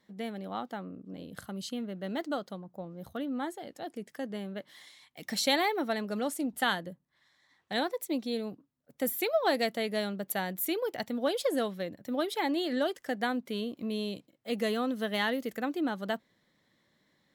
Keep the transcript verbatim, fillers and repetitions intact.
דם, אני רואה אותם בני חמישים, ובאמת באותו מקום, ויכולים, מה זה, את יודעת, להתקדם, וקשה להם, אבל הם גם לא עושים צעד. אני אומרת עצמי, כאילו, תשימו רגע את ההיגיון בצד, שימו את, אתם רואים שזה עובד, אתם רואים שאני לא התקדמתי מהיגיון וריאליות, התקדמתי מהעבודה